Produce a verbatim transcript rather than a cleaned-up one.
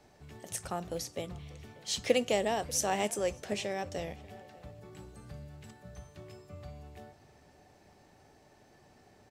That's compost bin. She couldn't get up, so I had to like push her up there.